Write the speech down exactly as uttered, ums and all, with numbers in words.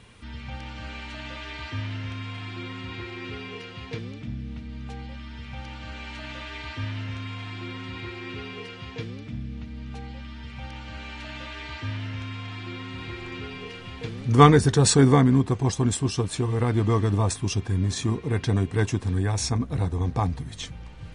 dvanaest časova i dva minuta, poštovani slušalci, ovo je Radio Beograd dva, slušate emisiju Rečeno i prećutano. Ja sam Radovan Pantović.